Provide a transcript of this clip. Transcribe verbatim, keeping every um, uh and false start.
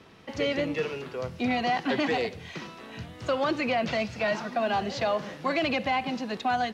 David, get him in the door. You hear that? They're big. So once again, thanks, guys, for coming on the show. We're going to get back into the Twilight